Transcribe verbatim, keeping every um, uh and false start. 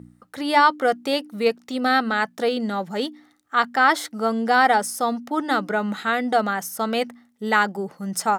प्रक्रिया प्रत्येक व्यक्तिमा मात्रै नभई आकाशगङ्गा र सम्पूर्ण ब्रह्माण्डमा समेत लागु हुन्छ।